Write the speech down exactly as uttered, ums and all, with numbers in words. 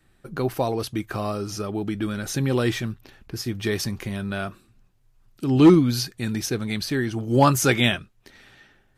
go follow us because uh, we'll be doing a simulation to see if Jason can uh, lose in the seven-game series once again.